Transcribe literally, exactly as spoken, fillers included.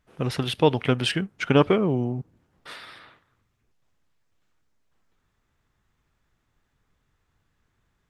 à la salle de sport, donc la muscu. Tu connais un peu ou...